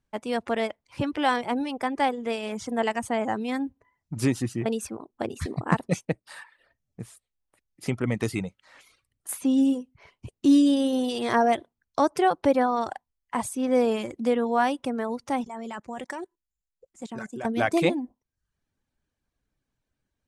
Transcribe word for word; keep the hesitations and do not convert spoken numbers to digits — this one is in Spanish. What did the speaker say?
creativos. Por ejemplo, a, a mí me encanta el de Yendo a la casa de Damián. Sí, sí, sí. Buenísimo, buenísimo, arte. Es simplemente cine. Sí, y a ver, otro, pero así de, de Uruguay que me gusta es La Vela Puerca. Se llama ¿La, así la, también. la qué? ¿Tienen?